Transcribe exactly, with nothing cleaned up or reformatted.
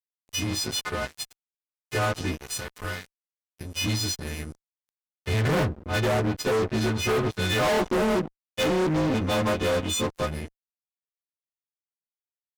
Jesus Christ. God lead us, I pray. In Jesus' name. Amen. My dad would say if he's in service and y'all good. Amen. My dad is so funny.